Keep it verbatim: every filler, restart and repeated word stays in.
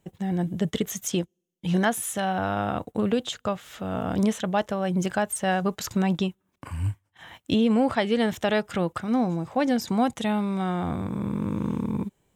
наверное, до тридцати. И у нас у летчиков не срабатывала индикация выпуска ноги. Угу. И мы уходили на второй круг. Ну, мы ходим, смотрим,